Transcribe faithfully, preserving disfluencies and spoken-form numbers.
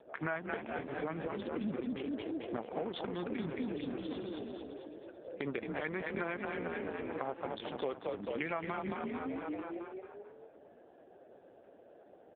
Nein, nein, nein, nein, nach außen und in der Einigkeit, Vater, Gott und jedermann.